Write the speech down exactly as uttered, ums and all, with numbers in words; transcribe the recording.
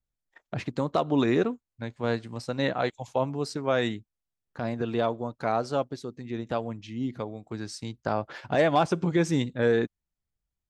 Acho que tem um tabuleiro, né, que vai avançando, e aí conforme você vai caindo ali alguma casa, a pessoa tem direito a alguma dica, alguma coisa assim e tal. Aí é massa porque assim, é,